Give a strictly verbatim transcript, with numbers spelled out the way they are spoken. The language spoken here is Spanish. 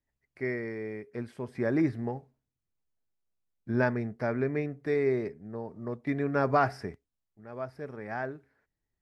que el socialismo lamentablemente no, no tiene una base, una base real